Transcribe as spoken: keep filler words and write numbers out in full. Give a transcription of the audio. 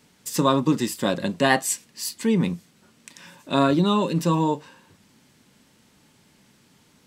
survivability strat, and that's streaming. Uh, you know, in Toho,